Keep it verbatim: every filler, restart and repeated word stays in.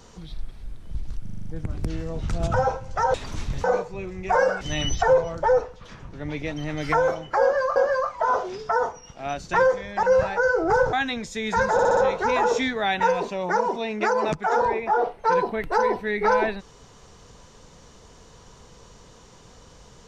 Here's my two-year-old pup. Hopefully we can get his name scored. We're gonna be getting him a go. Uh, stay tuned tonight. Running season, so you can't shoot right now, so hopefully you can get one up a tree. Get a quick tree for you guys.